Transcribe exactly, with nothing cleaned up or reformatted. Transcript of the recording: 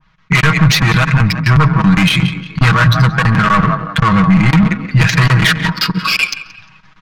Era considerat un jove prodigi i abans d'aprendre la doctrina viril ja feia discursos.